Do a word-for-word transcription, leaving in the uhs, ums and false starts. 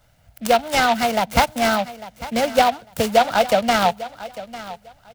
Giống nhau hay là khác nhau? Nếu giống thì giống ở chỗ nào?